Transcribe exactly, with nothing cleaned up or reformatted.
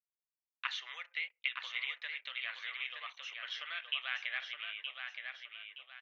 A su muerte, el poderío territorial reunido bajo su persona iba a quedar dividido.